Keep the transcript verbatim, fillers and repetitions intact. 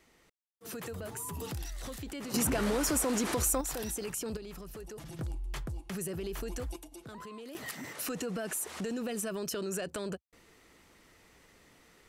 Photobox. Profitez de jusqu'à moins soixante-dix pour cent sur une sélection de livres photos. Vous avez les photos? Imprimez-les. Photobox, de nouvelles aventures nous attendent.